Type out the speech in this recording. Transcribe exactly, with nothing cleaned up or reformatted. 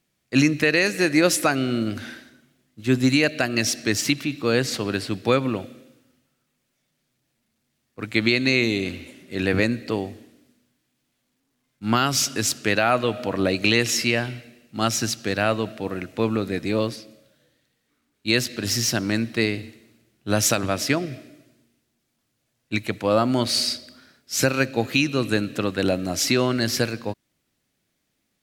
El interés de Dios tan, yo diría tan específico es sobre su pueblo, porque viene el evento más esperado por la iglesia, más esperado por el pueblo de Dios, y es precisamente la salvación, el que podamos ser recogidos dentro de las naciones, ser recogidos.